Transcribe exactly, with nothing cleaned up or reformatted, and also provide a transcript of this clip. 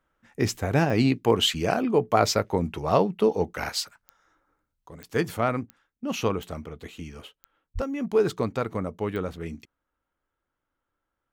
estará ahí por si algo pasa con tu auto o casa. Con State Farm no solo están protegidos, también puedes contar con apoyo a las veinticuatro